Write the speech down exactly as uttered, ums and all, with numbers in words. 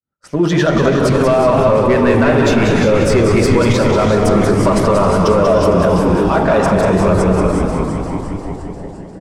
Slúžiš ako vedúci chvál v jednej najväčších cirkví Spojených štátov amerických pastora Joela Osteen. Aká je s tým spolupráca?